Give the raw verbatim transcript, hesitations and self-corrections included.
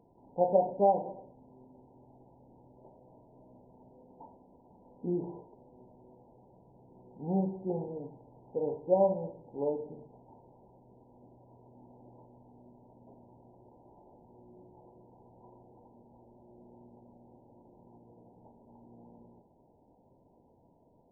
فتحتاج их низкими страстями плоти.